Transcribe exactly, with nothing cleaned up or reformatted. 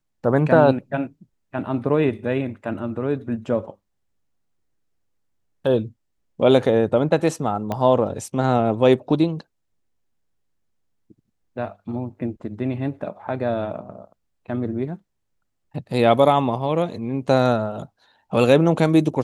طب انت. كان كان كان اندرويد، باين كان اندرويد بالجافا. حلو. بقول لك إيه، طب انت تسمع عن مهارة اسمها فايب كودينج؟ لا، ممكن تديني هنت او حاجه كمل بيها. هي عبارة عن مهارة ان انت، هو الغالب انهم كانوا بيدوا